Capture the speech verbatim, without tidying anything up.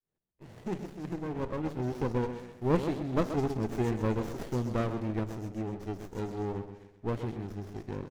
Genau, gerade angesprochen ist, aber Washington, lass mir das mal erzählen, weil das ist schon da, wo die ganze Regierung sitzt. Also Washington ist nicht egal.